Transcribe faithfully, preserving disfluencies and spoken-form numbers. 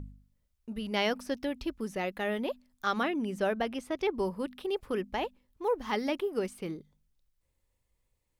বিনায়ক চতুৰ্থী পূজাৰ কাৰণে আমাৰ নিজৰ বাগিচাতে বহুতখিনি ফুল পাই মোৰ ভাল লাগি গৈছিল।